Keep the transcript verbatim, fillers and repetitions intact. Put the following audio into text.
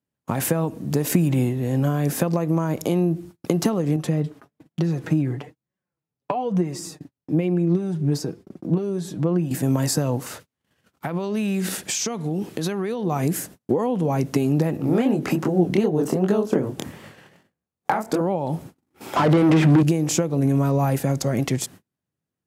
I felt defeated, and I felt like my in intelligence had disappeared. All this made me lose, lose belief in myself. I believe struggle is a real-life, worldwide thing that many people will deal with and go through. After all, I didn't just begin struggling in my life after I entered